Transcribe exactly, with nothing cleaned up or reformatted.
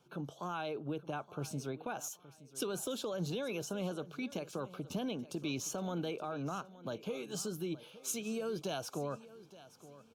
comply with that person's request. So as social engineering, if somebody has a pretext or pretending to be someone they are not, like, hey, this is the C E O's desk, or